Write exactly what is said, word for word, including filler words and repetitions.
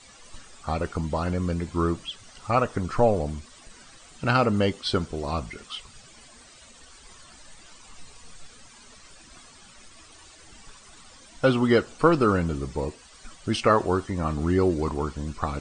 how to combine them into groups, how to control them, and how to make simple objects. As we get further into the book, we start working on real woodworking projects.